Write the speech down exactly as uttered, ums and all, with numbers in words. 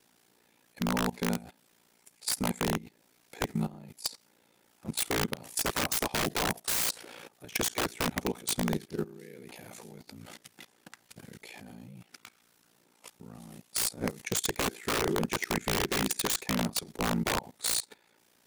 Emolga, Snevy, Pignite, and Screwbath. So if that's the whole box, let's just go through and have a look at some of these, be really careful with them. Okay, right, so just to go through and just review, these just came out of one box.